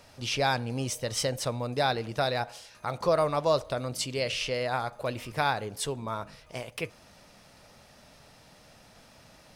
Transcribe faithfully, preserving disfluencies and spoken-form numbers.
dodici anni mister senza un mondiale, l'Italia ancora una volta non si riesce a qualificare, insomma, eh, che